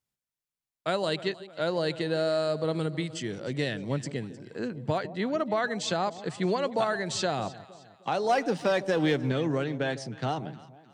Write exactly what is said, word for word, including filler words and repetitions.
I like it. I like it, uh, but I'm going to beat you again. Once again, do you want a bargain shop? If you want a bargain shop. I like the fact that we have no running backs in common.